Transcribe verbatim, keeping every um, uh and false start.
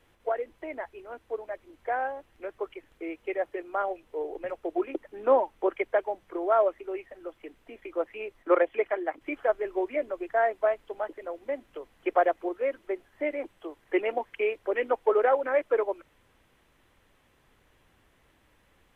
cuarentena, y no es por una quincada, no es porque eh, quiera ser más o, o menos populista, no, porque está comprobado, así lo dicen los científicos, así lo reflejan las cifras del gobierno, que cada vez va esto más en aumento, que para poder vencer esto tenemos que ponernos colorados una vez, pero con